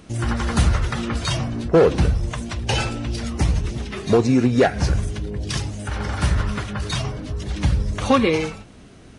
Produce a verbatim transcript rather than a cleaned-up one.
پل، مدیریت. پل